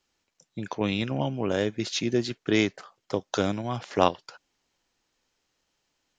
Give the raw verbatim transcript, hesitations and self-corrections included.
incluindo uma mulher vestida de preto tocando uma flauta.